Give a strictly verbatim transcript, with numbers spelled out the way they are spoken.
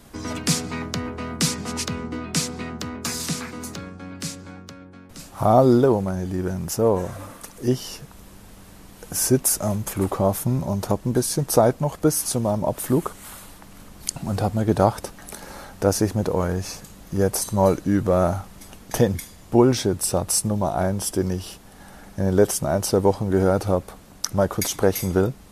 Hallo meine Lieben, so, ich sitze am Flughafen und habe ein bisschen Zeit noch bis zu meinem Abflug und habe mir gedacht, dass ich mit euch jetzt mal über den Bullshit-Satz Nummer eins, den ich in den letzten ein, zwei Wochen gehört habe, mal kurz sprechen will.